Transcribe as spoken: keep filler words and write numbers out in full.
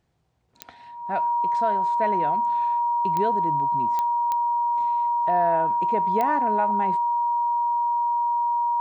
Nou, ik zal je al vertellen, Jan. Ik wilde dit boek niet. Uh, ik heb jarenlang mijn